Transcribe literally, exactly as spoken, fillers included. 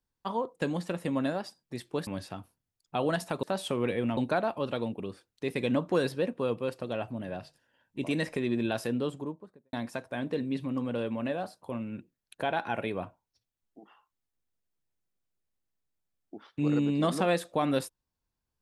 Mago te muestra cien monedas dispuestas como esa. Alguna está costada sobre una con cara, otra con cruz. Te dice que no puedes ver, pero puedes tocar las monedas. Y Vale. tienes que dividirlas en dos grupos que tengan exactamente el mismo número de monedas con cara arriba. Uf, uf. ¿Puedes Mm, No repetirlo? sabes cuándo es.